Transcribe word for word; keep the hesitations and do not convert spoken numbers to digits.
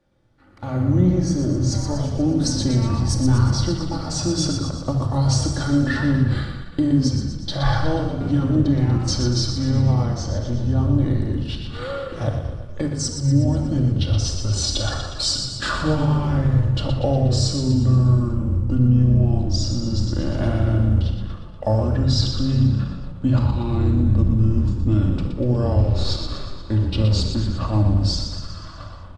Uh, reasons for hosting these master classes across the country is to help young dancers realize at a young age that it's more than just the steps. Try to also learn the nuances and artistry behind the movement, or else it just becomes